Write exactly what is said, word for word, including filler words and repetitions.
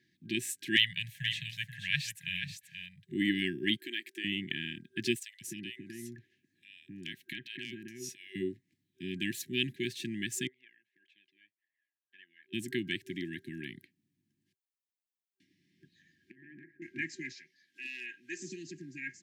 the stream unfortunately crashed, and we were reconnecting and adjusting the settings. Uh, I've cut that out, so uh, there's one question missing here, unfortunately. Anyway, let's go back to the recording. Next question. Uh, this is also from Zach.